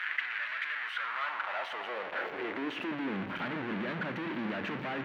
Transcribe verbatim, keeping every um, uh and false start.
मुसलमान घरा सोजून एकोणीस दिन आणि भुरग्यां खातीर ईदाच्यो पार्टी